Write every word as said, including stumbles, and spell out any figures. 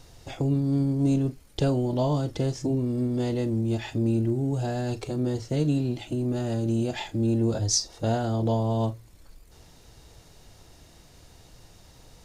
حملوا التوراة ثم لم يحملوها كمثل الحمار يحمل أسفارا